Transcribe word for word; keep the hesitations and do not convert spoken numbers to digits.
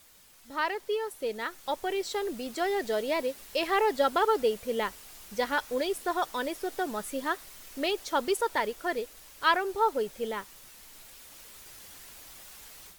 ଭାରତୀୟ ସେନା ଅପରେସନ୍ ବିଜୟ ଜରିଆରେ ଏହାର ଜବାବ ଦେଇଥିଲା, ଯାହା ଉଣେଇଶଶହ ଅନେଶ୍ୱତ ମସିହା ମେ ଛବିଶ ତାରିଖରେ ଆରମ୍ଭ ହୋଇଥିଲା ।